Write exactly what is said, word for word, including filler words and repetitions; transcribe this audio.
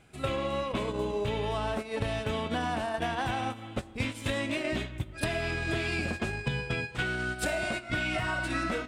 He's singing, take me, take me out to the